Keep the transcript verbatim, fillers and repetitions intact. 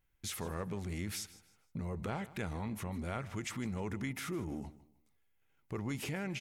for our beliefs, nor back down from that which we know to be true. But we can